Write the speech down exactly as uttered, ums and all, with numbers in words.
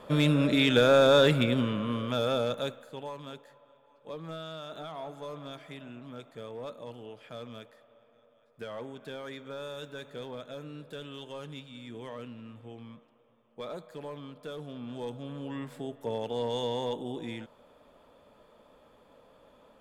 من إله ما أكرمك وما أعظم حلمك وأرحمك. دعوت عبادك وأنت الغني عنهم وأكرمتهم وهم الفقراء إليك.